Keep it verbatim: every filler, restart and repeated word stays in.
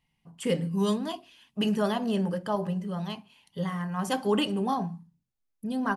chuyển hướng ấy. Bình thường em nhìn một cái cầu bình thường ấy là nó sẽ cố định đúng không, nhưng mà